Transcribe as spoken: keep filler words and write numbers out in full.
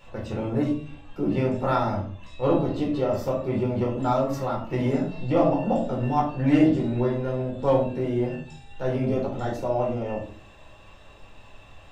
và chỉ rồi đi tụi dương pra lúc cái chiếc chờ sập tụi dương dùng đau sạp tía do một bốc ở mót liên chừng nguyên nâng phong tía ta dương vô tập này so rồi